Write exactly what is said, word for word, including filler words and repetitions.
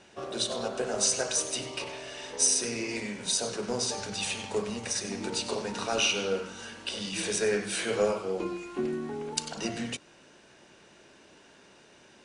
De ce qu'on appelle un slapstick, c'est simplement ces petits films comiques, ces petits courts-métrages qui faisaient fureur au début du